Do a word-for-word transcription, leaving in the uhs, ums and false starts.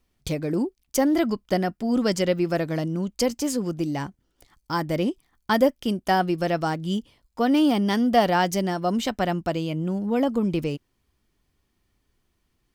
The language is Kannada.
ಪಠ್ಯಗಳು ಚಂದ್ರಗುಪ್ತನ ಪೂರ್ವಜರ ವಿವರಗಳನ್ನು ಚರ್ಚಿಸುವುದಿಲ್ಲ, ಆದರೆ ಅದಕ್ಕಿಂತ ವಿವರವಾಗಿ ಕೊನೆಯ ನಂದ ರಾಜನ ವಂಶಪರಂಪರೆಯನ್ನು ಒಳಗೊಂಡಿವೆ.